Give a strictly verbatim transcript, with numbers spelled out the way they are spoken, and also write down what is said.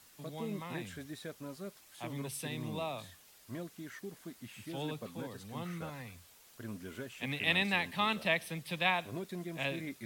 Потом, лет шестьдесят назад, все вдруг переменилось. Мелкие шурфы исчезли под натиском шар, принадлежащих финансовым. В Ноттингемшире